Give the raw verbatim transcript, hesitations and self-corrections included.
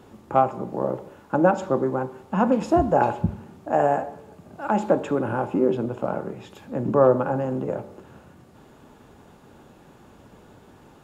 part of the world. And that's where we went. Having said that, uh, I spent two and a half years in the Far East, in Burma and India.